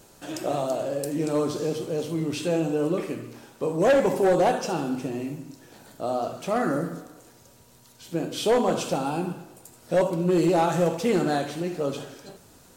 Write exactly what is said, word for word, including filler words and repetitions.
uh, you know, as, as, as we were standing there looking. But way before that time came, uh, Turner spent so much time helping me. I helped him, actually, because